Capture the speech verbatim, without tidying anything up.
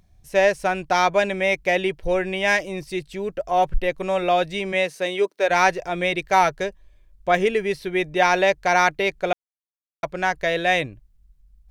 सए सन्ताबनमे California institute of टेक्नोलॉजीमे संयुक्त राज्य अमेरिकाक पहिल विश्वविद्यालय कराटे क्लबक स्थापना कयलनि।